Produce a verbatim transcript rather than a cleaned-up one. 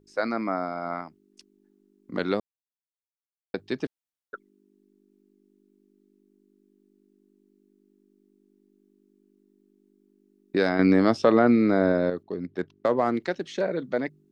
بس انا ما ما اللي هو شتت. يعني مثلا آه، كنت طبعا كاتب شعر البنات